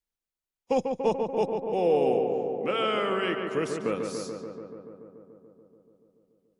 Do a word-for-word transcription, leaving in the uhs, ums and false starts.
Ho ho ho ho ho! Merry Christmas!